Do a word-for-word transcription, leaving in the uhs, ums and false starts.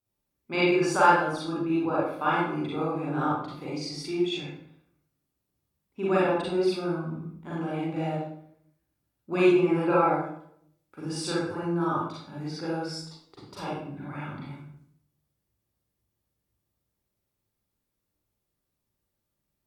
Maybe the silence would be what finally drove him out to face his future. He went up to his room and lay in bed, waiting in the dark for the circling knot of his ghost to tighten around him.